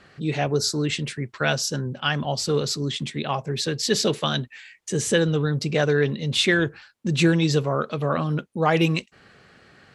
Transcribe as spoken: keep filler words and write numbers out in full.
you have with Solution Tree Press, and I'm also a Solution Tree author. So it's just so fun to sit in the room together and, and share the journeys of our of our own writing